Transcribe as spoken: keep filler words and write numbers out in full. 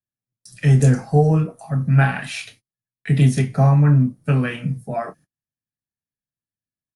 Either whole or mashed, it is a common filling for